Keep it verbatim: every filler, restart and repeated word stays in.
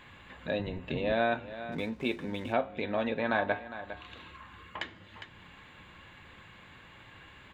Đây, những cái uh, miếng thịt mình hấp thì nó như thế này đây.